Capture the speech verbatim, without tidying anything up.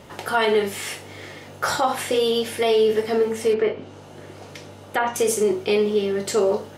kind of coffee flavour coming through, but that isn't in here at all.